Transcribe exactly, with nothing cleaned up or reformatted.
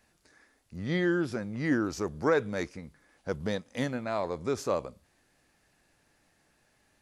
Years and years of bread making have been in and out of this oven.